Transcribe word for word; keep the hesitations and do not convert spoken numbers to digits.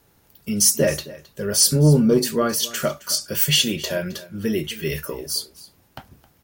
Instead, there are small motorized trucks officially termed village vehicles.